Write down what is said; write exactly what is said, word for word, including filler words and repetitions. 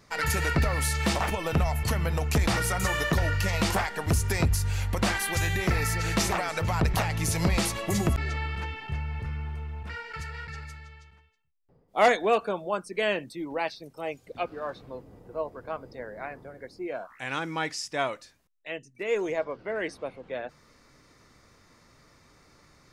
To the thirst of pulling off criminal capers. I know the cocaine crackery stinks, but that's what it is. Surrounded by the khakis and mints, we move. All right, welcome once again to Ratchet and Clank Up Your Arsenal Developer Commentary. I am Tony Garcia. And I'm Mike Stout. And today we have a very special guest.